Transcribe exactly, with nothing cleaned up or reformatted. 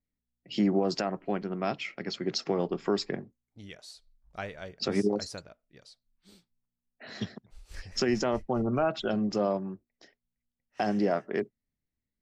he was down a point in the match. I guess we could spoil the first game. Yes, I I, so he I said that. Yes. So he's down a point in the match, and um, and yeah, it